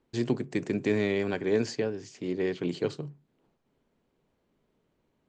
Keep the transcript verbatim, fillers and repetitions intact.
si tú que ti- ti- tienes una creencia, de si eres religioso.